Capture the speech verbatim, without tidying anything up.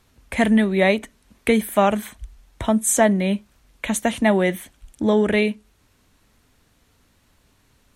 Cernywiaid, Geuffordd, Pontsenni, Castellnewydd, Lowri.